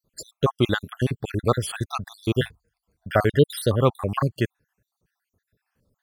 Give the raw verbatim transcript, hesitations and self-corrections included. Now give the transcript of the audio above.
ପିଲାଙ୍କୁ ନେଇ ପରିବାର ସହିତ ଦିଲ୍ଲୀରେ ଗାଇଡେଡ୍ ସହର ଭ୍ରମଣ